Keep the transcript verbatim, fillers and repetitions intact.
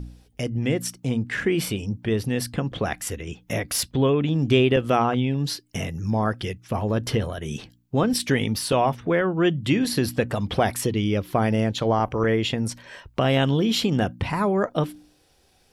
Amidst increasing business complexity, exploding data volumes, and market volatility, OneStream software reduces the complexity of financial operations by unleashing the power of